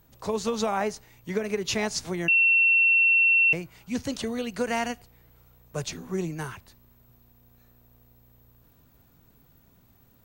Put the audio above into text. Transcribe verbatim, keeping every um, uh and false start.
Close those eyes. You're going to get a chance for your okay? You think you're really good at it, but you're really not.